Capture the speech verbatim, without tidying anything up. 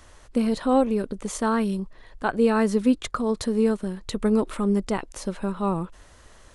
They had hardly uttered the sighing that the eyes of each called to the other to bring up from the depths of her heart.